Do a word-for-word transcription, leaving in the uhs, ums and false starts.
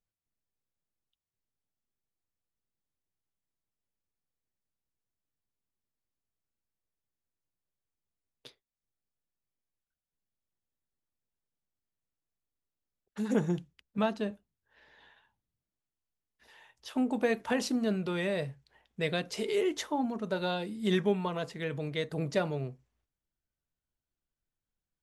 맞아요. 천구백팔십 년도에 내가 제일 처음으로다가 일본 만화책을 본 게 동자몽.